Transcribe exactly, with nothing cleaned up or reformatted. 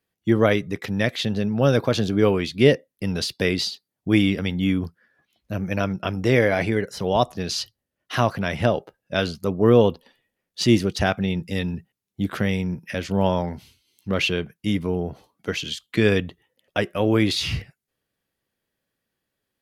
you're right, the connections. And one of the questions we always get in the space, we, I mean, you, um, and I'm, I'm there, I hear it so often is, how can I help? As the world sees what's happening in Ukraine as wrong, Russia evil versus good, I always